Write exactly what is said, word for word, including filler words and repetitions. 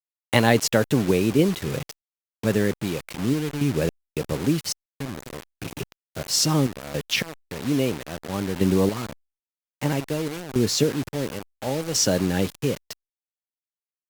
and I'd start to wade into it, whether it be a community, whether it be a belief system, whether it be a song, a church, you name it. I've wandered into a lot. And I go to a certain point, and all of a sudden I hit